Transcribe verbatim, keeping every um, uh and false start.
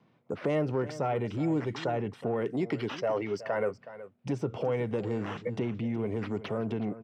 The fans were excited. He was excited for it. And you could just tell he was kind of disappointed that his debut and his return didn't